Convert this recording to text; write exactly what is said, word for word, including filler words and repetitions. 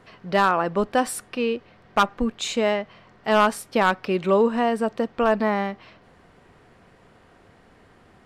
Dále botasky, papuče, elasťáky dlouhé zateplené,